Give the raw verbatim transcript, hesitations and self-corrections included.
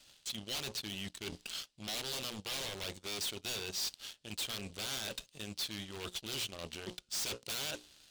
if you wanted to, you could model an umbrella like this or this and turn that into your collision object, set that